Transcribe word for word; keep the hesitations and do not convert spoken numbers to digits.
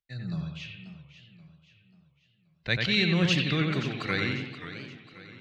Ночь. Такие ночи только в Украине.